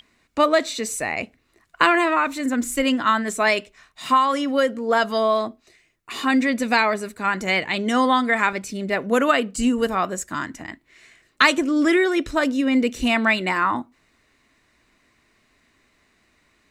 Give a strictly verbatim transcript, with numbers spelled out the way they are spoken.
But let's just say I don't have options. I'm sitting on this like Hollywood level, hundreds of hours of content. I no longer have a team to, what do I do with all this content? I could literally plug you into Cam right now.